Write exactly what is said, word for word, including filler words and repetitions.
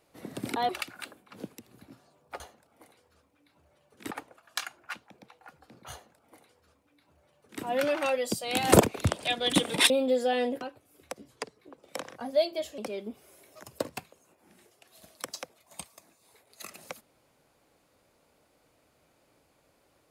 I I don't know how to say it. A bunch of green design. I think this we did.